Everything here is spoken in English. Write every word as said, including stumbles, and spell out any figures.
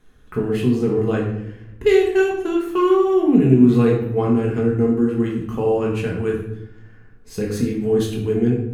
commercials that were like, pick up the phone, and it was like one nine hundred numbers where you could call and chat with sexy voiced women.